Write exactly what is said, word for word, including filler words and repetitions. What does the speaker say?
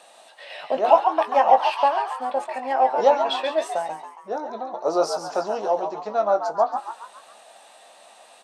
Und ja. Kochen macht ja auch Spaß, ne? Das kann ja auch ja, was Schönes sein. Ja, genau. Also das versuche ich auch mit den Kindern halt zu machen.